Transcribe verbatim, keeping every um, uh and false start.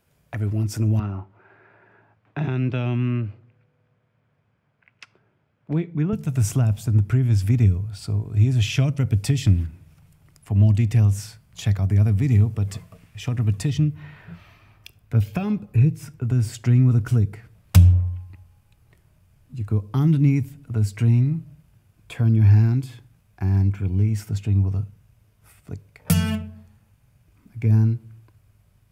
every once in a while. And um, we, we looked at the slaps in the previous video, so here's a short repetition. For more details, check out the other video, but short repetition. The thumb hits the string with a click. You go underneath the string, turn your hand, and release the string with a flick. Again.